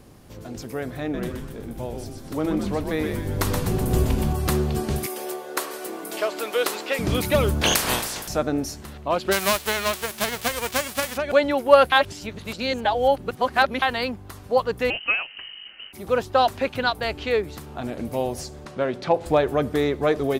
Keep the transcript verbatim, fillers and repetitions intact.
And Sir Graham Henry, it involves women's rugby. Custon versus Kings, let's go! Sevens. Nice brim, nice brim, nice brim. Take it, take it, take it, take it, take it. When you work at you in now, but look at me planning what the D. You've got to start picking up their cues. And it involves very top flight rugby right the way.